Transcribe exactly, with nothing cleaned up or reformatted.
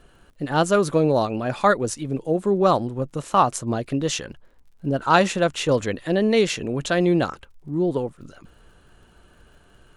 And as I was going along, my heart was even overwhelmed with the thoughts of my condition, and that I should have children, and a nation which I knew not ruled over them.